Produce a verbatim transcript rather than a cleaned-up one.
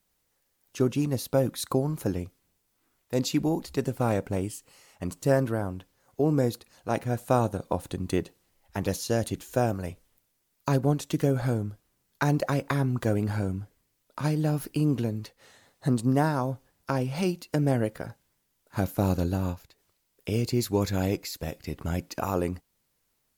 Georgina spoke scornfully. Then she walked to the fireplace and turned round, almost like her father often did, and asserted firmly, "I want to go home, and I am going home. I love England, and now I hate America." Her father laughed. "It is what I expected, my darling.